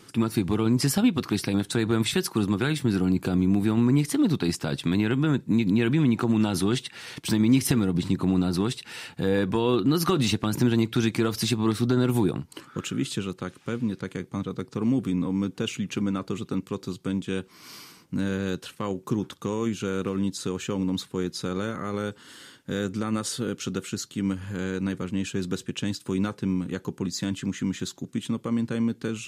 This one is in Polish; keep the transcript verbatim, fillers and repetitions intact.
Łatwiej, bo rolnicy sami podkreślają. Ja wczoraj byłem w Świecku, rozmawialiśmy z rolnikami, mówią, my nie chcemy tutaj stać, my nie robimy, nie, nie robimy nikomu na złość, przynajmniej nie chcemy robić nikomu na złość, bo no zgodzi się pan z tym, że niektórzy kierowcy się po prostu denerwują. Oczywiście, że tak, pewnie, tak jak pan redaktor mówi, no my też liczymy na to, że ten proces będzie trwał krótko i że rolnicy osiągną swoje cele, ale dla nas przede wszystkim najważniejsze jest bezpieczeństwo i na tym jako policjanci musimy się skupić. No pamiętajmy też,